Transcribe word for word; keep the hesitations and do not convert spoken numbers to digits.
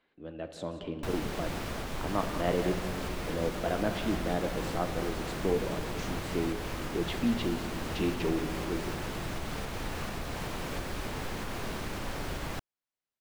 when that song came through. But I'm not mad at it, you know, but I'm actually mad at the song that was explored on True Save, which features Jay Jody.